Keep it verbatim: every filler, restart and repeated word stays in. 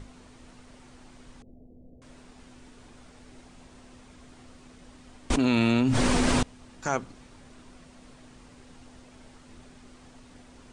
อืมครับ